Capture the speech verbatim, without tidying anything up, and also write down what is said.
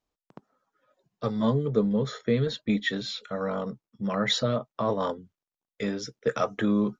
Among the most famous beaches around Marsa Alam is the Abdul